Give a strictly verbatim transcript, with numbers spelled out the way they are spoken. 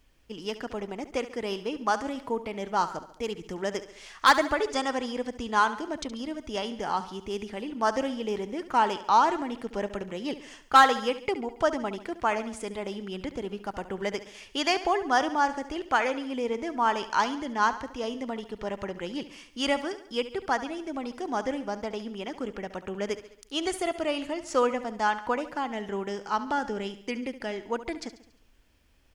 இயக்கப்படும் என தெற்கு ரயில்வே மதுரை கோட்ட நிர்வாகம் தெரிவித்துள்ளது. அதன்படி ஜனவரி இருபத்தி நான்கு மற்றும் இருபத்தி ஐந்து ஆகிய தேதிகளில் மதுரையிலிருந்து காலை ஆறு மணிக்கு புறப்படும் ரயில் காலை எட்டு முப்பது மணிக்கு பழனி சென்றடையும் என்று தெரிவிக்கப்பட்டுள்ளது. இதேபோல் மறுமார்க்கத்தில் பழனியிலிருந்து மாலை ஐந்து நாற்பத்தி ஐந்து மணிக்கு புறப்படும் ரயில் இரவு எட்டு பதினைந்து மணிக்கு மதுரை வந்தடையும் என குறிப்பிடப்பட்டுள்ளது. இந்த சிறப்பு ரயில்கள் சோழவந்தான், கொடைக்கானல் ரோடு, அம்பாதுரை, திண்டுக்கல், ஒட்டன்சத்திரம்